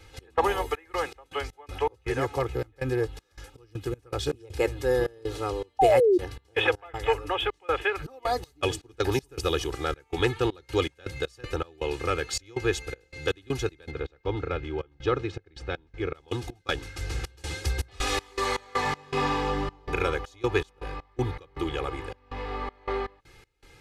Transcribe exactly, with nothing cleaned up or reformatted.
està poniendo en peligro en tanto en cuanto... I l'acord que vam prendre l'Ajuntament de Terrassa. I aquest és el peatge. Ese pacto no se puede hacer. Els protagonistes de la jornada comenten l'actualitat de set a nou al Redacció Vespre, de dilluns a divendres a Com Ràdio amb Jordi Sacristán i Ramon Company. Redacció Vespre, un cop d'ull a la vida.